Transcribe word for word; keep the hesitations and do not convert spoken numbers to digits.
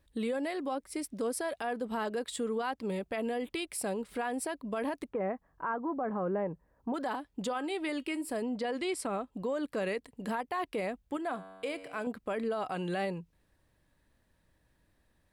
Lionel बौक्सिस दोसर अर्धभागक शुरुआतमे पेनल्टीक सङ्ग फ्रांसक बढ़तकेँ आगू बढ़ौलनि, मुदा जॉनी विल्किंसन जल्दीसँ गोल करैत घाटाकेँ पुनः एक अङ्क पर लऽ अनलनि।